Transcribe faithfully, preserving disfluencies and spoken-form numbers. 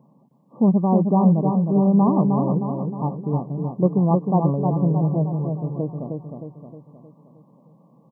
What have I done that is real now, asked the other, looking up suddenly at him with her sister.